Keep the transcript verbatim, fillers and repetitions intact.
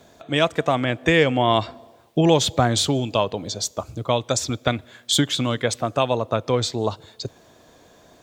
Me jatketaan meidän teemaa ulospäin suuntautumisesta, joka on ollut tässä nyt tämän syksyn oikeastaan tavalla tai toisella. Se